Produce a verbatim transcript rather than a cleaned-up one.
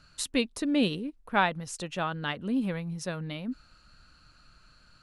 "Speak to me," cried Mister John Knightley, hearing his own name.